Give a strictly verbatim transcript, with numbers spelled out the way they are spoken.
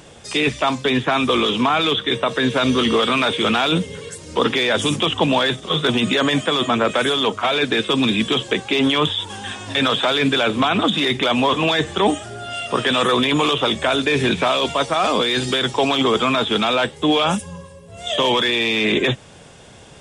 qué están pensando los malos, qué está pensando el gobierno nacional, porque asuntos como estos, definitivamente a los mandatarios locales de estos municipios pequeños se nos salen de las manos, y el clamor nuestro, porque nos reunimos los alcaldes el sábado pasado, es ver cómo el gobierno nacional actúa sobre